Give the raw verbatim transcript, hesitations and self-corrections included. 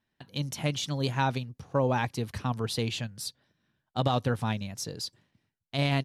intentionally having proactive conversations about their finances. And